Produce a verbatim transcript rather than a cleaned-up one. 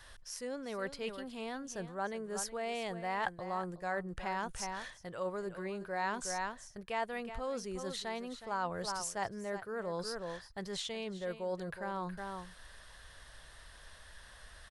Soon they were taking hands and running this way and that along the garden paths and over the green grass, and gathering posies of shining flowers to set in their girdles and to shame their golden crown.